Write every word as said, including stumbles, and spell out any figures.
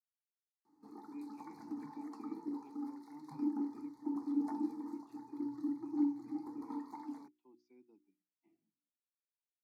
توسعه داده.